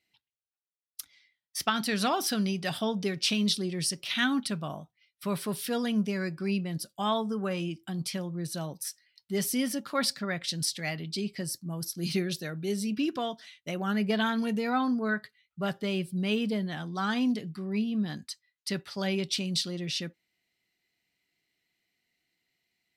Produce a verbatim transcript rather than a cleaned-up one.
Sponsors also need to hold their change leaders accountable for fulfilling their agreements all the way until results. This is a course correction strategy because most leaders, they're busy people. They want to get on with their own work, but they've made an aligned agreement to play a change leadership